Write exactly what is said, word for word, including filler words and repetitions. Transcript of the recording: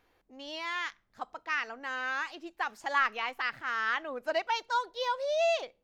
เนี่ยเขาประกาศแล้วนะไอที่จับฉลากย้ายสาขาหนูจะได้ไปโตเกียวพี่